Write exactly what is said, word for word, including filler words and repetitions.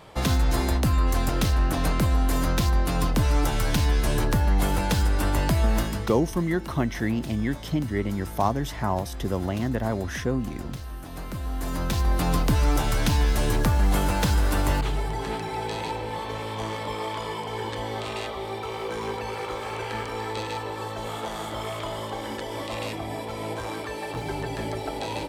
Go from your country and your kindred and your father's house to the land that I will show you.